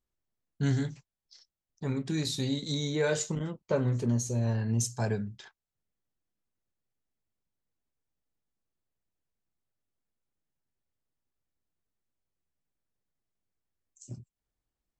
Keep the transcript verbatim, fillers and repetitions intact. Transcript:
Uhum. É muito isso. E, e eu acho que o mundo tá muito nessa, nesse parâmetro.